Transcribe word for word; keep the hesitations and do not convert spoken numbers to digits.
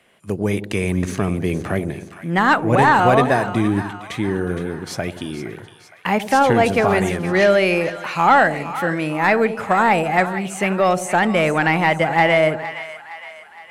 the weight gained from being pregnant? Not what well. Did, what did that do to your psyche? I felt like it was image? really hard for me. I would cry every single Sunday when I had to edit